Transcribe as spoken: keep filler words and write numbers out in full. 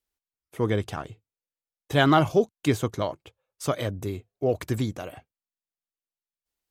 frågade Kai. Tränar hockey såklart, sa Eddie och åkte vidare.